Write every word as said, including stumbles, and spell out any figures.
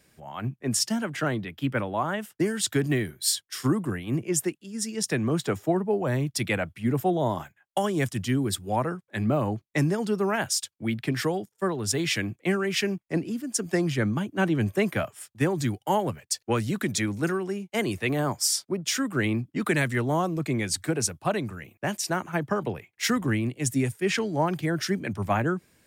on, instead of trying to keep it alive, there's good news. TruGreen is the easiest and most affordable way to get a beautiful lawn. All you have to do is water and mow, and they'll do the rest. Weed control, fertilization, aeration, and even some things you might not even think of. They'll do all of it, while you can do literally anything else. With TruGreen, you can have your lawn looking as good as a putting green. That's not hyperbole. TruGreen is the official lawn care treatment provider